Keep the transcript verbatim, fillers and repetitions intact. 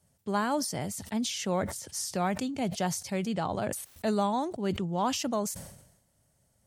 Blouses and shorts starting at just thirty dollars, along with washables